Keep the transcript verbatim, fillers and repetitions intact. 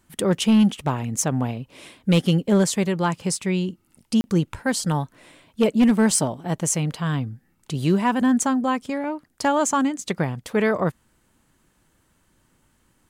or changed by in some way, making illustrated Black history deeply personal, yet universal at the same time. Do you have an unsung Black hero? Tell us on Instagram, Twitter, or